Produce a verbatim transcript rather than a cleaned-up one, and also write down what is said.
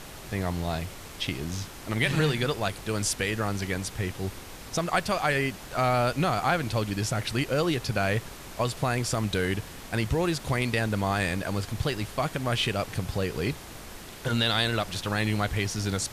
thing I'm like, cheers. And I'm getting really good at like doing speed runs against people. Some I told I uh no, I haven't told you this actually. Earlier today, I was playing some dude and he brought his queen down to my end and was completely fucking my shit up completely. And then I ended up just arranging my pieces in a